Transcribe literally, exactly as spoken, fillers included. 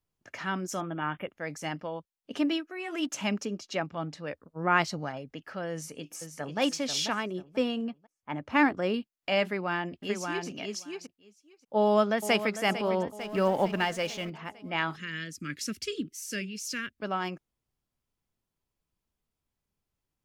comes on the market, for example, it can be really tempting to jump onto it right away because it's, it's the latest it's the shiny the thing, and apparently everyone, everyone is using it. Is using it. Or let's or say, for let's example, say, for, say, your organization ha- now has Microsoft Teams, so you start relying